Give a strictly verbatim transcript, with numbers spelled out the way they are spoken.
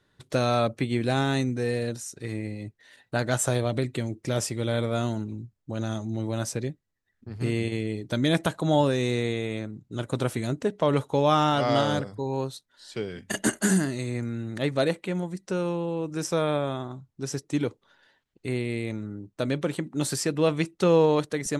Está Peaky Blinders, eh, La Casa de Papel, que es un clásico, la verdad, un buena, muy buena serie. Ujú. Eh, también estás como de narcotraficantes, Pablo Escobar, Ah, Narcos. sí. Em, hay varias que hemos visto de esa, de ese estilo. Em, también, por ejemplo, no sé si tú has visto esta que se llama